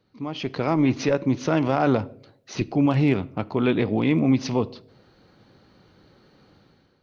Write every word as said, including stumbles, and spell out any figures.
מה שקרה מיציאת מצרים והלאה, סיכום מהיר, הכולל אירועים ומצוות.